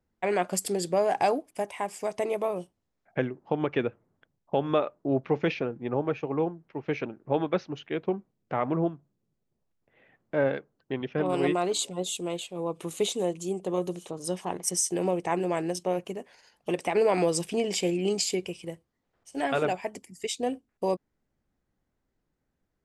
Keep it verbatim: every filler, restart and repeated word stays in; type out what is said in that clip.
اتعامل مع كاستمرز بره او فاتحه فروع تانية بره. حلو، هم كده، هم وبروفيشنال، يعني هم شغلهم بروفيشنال، هم بس مشكلتهم تعاملهم، آه يعني فاهم هو اللي هو انا ايه. معلش معلش معلش هو بروفيشنال دي انت برضه بتوظفها على اساس ان هما بيتعاملوا مع الناس بره كده، ولا بيتعاملوا مع الموظفين اللي شايلين الشركه كده؟ بس انا اعرف انا لو حد بروفيشنال هو